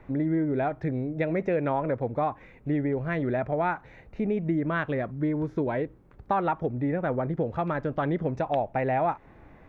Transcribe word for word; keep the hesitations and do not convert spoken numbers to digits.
รีวิวอยู่แล้วถึงยังไม่เจอน้องเดี๋ยวผมก็รีวิวให้อยู่แล้วเพราะว่าที่นี่ดีมากเลยอ่ะวิวสวยต้อนรับผมดีตั้งแต่วันที่ผมเข้ามาจนตอนนี้ผมจะออกไปแล้วอ่ะ